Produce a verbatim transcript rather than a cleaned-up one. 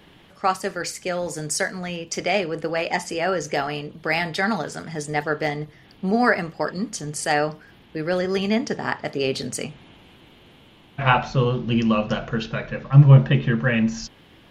crossover skills, and certainly today with the way S E O is going, brand journalism has never been more important, and so we really lean into that at the agency. Absolutely love that perspective. I'm going to pick your brains